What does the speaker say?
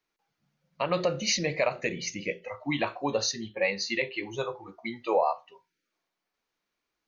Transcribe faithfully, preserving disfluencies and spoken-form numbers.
Hanno tantissime caratteristiche, tra cui la coda semiprensile che usano come quinto arto.